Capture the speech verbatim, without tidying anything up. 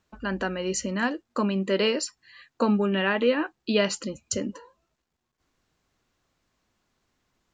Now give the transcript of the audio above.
planta medicinal, com interès, com vulnerària i astringent.